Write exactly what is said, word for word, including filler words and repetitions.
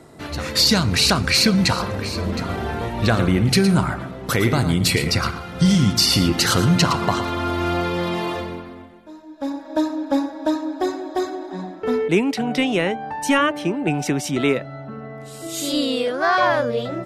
向上生长，让林真儿陪伴您全家一起成长吧。灵城真言家庭灵修系列，喜乐灵